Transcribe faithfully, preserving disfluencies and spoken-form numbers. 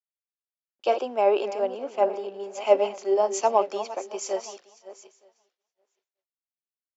Getting married into a new family means having to learn some of these practices.